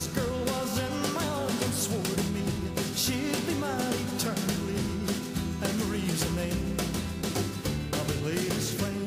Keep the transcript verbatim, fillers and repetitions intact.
girl was in my arms and swore to me she'd be mine eternally, and the reasoning of his latest flame.